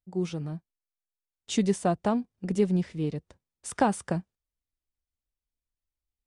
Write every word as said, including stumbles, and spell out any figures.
Гужина. Чудеса там, где в них верят. Сказка.